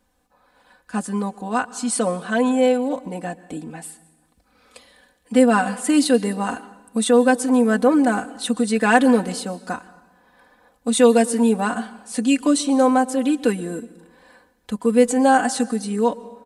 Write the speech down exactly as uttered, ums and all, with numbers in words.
数の子は子孫繁栄を願っています。では、聖書ではお正月にはどんな食事があるのでしょうか。お正月には杉越の祭りという特別な食事を